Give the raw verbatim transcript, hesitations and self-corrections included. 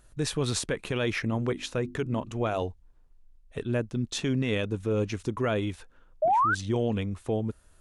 This was a speculation on which they could not dwell. It led them too near the verge of the grave, which was yawning for